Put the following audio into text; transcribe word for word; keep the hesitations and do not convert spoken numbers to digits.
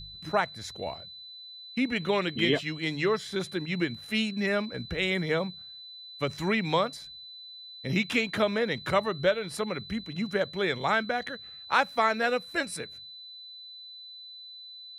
practice squad. He been going against yep. you in your system. You've been feeding him and paying him for three months, and he can't come in and cover better than some of the people you've had playing linebacker? I find that offensive.